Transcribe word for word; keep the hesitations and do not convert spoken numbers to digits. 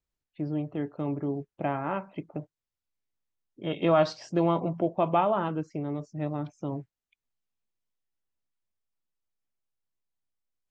fiz um intercâmbio para a África, e- eu acho que isso deu uma- um pouco abalada, assim, na nossa relação.